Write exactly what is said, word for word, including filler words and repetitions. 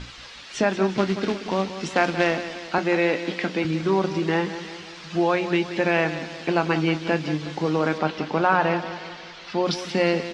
serve un po' di trucco? Ti serve avere i capelli in ordine? Vuoi mettere la maglietta di un colore particolare? Forse